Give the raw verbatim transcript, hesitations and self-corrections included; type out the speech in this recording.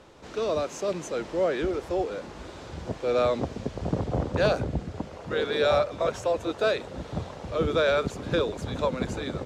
God, that sun's so bright, who would have thought it? But um, yeah, really uh, a nice start to the day. Over there, there's some hills, but you can't really see them.